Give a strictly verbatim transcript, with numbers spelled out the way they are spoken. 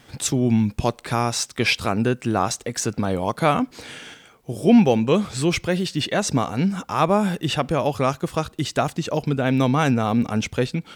zum Podcast Gestrandet Last Exit Mallorca. Rumbombe, so spreche ich dich erstmal an, aber ich habe ja auch nachgefragt, ich darf dich auch mit deinem normalen Namen ansprechen